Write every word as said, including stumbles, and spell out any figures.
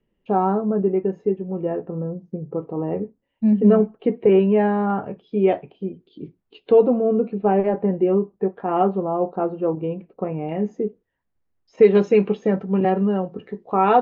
Já há uma delegacia de mulher, pelo menos em Porto Alegre, que não, Uhum. que tenha, que, que, que, que todo mundo que vai atender o teu caso lá, o caso de alguém que tu conhece, seja cem por cento mulher, não, porque o quadro